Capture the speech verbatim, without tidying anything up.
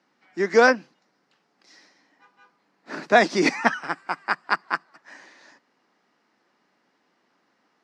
You good? Thank you.